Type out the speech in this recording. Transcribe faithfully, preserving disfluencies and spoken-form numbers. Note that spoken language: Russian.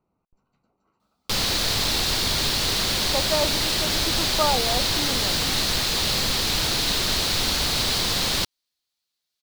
Какая же ты все-таки тупая, афина.